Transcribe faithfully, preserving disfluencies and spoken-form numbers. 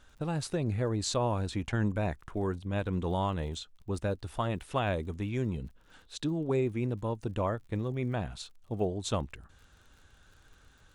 The last thing Harry saw as he turned back towards Madame Delaunay's was that defiant flag of the Union, still waving above the dark and looming mass of old Sumter.